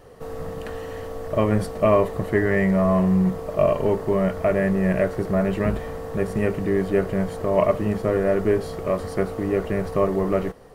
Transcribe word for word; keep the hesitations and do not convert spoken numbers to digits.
of, of configuring um, uh, Oracle Identity and Access Management. Next thing you have to do is you have to install, after you install the database uh, successfully, you have to install the WebLogic